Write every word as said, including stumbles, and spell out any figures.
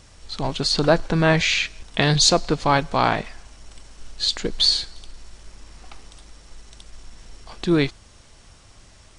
So I'll just select the mesh and subdivide by strips. I'll do a